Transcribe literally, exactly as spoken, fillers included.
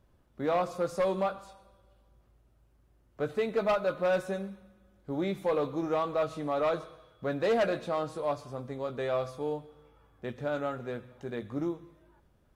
We ask for so much, but think about the person who we follow, Guru Ram Das Ji Maharaj. When they had a chance to ask for something, what they asked for, they turned around to their, to their Guru